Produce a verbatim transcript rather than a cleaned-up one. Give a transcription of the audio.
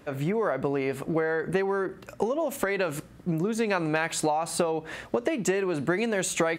a viewer, I believe, where they were a little afraid of losing on the max loss. So what they did was bring in their strike